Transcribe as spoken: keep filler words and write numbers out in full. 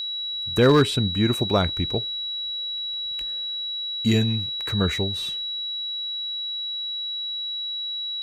there were some beautiful black people in commercials